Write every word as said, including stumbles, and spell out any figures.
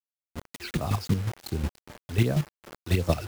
Straßen sind leer, leerer als